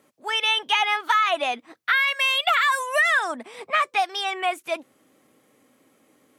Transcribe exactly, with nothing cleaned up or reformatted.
We didn't get invited. I mean, how rude! Not that me and Mister